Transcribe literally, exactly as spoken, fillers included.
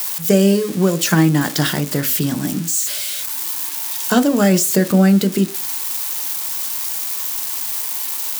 they will try not to hide their feelings. Otherwise, they're going to be